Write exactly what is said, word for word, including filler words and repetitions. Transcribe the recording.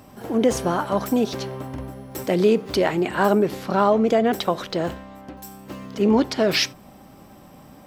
Und es war auch nicht. Da lebte eine arme Frau mit einer Tochter. Die Mutter